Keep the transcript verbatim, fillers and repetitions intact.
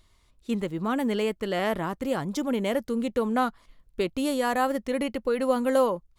இந்த விமான நிலையத்துல ராத்திரி அஞ்சு மணி நேரம் தூங்கிட்டோம்னா பெட்டிய யாராவது திருடிட்டு போயிடுவாங்களோ?